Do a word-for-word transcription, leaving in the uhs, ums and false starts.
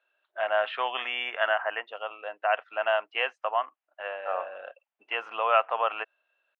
أنا شغلي أنا حاليًا شغال أنت عارف اللي أنا امتياز طبعًا، آه. آآ امتياز اللي هو يعتبر ل